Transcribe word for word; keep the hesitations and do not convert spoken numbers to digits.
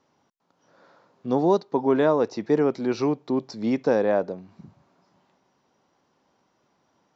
ну вот погуляла теперь вот лежу тут вита рядом